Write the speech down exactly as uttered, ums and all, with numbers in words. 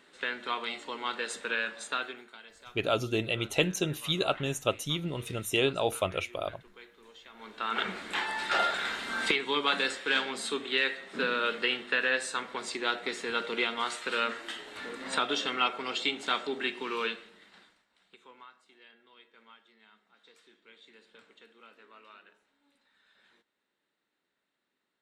Wird also den Emittenten viel administrativen und finanziellen Aufwand ersparen. Fiind vorba despre un subiect de interes, am considerat că este datoria noastră să aducem la cunoștința publicului informațiile noi pe marginea acestui proiect și despre procedura de evaluare.